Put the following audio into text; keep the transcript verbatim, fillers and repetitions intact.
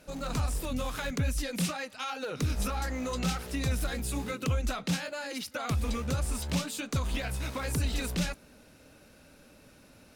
Und dann hast du noch ein bisschen Zeit, alle sagen nur Nacht, hier ist ein zugedröhnter Penner. Ich dachte nur, das ist Bullshit, doch jetzt weiß ich es besser.